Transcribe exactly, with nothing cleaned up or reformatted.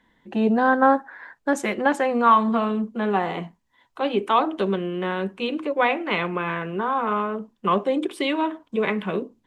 kia nó nó nó sẽ nó sẽ ngon hơn, nên là có gì tối tụi mình ờ, kiếm cái quán nào mà nó ờ, nổi tiếng chút xíu á vô ăn thử.